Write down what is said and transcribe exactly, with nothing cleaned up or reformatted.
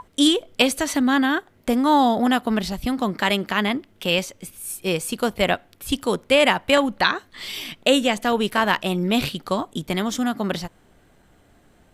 Y esta semana tengo una conversación con Karen Cannon, que es eh, psicotera- psicoterapeuta. Ella está ubicada en México y tenemos una conversación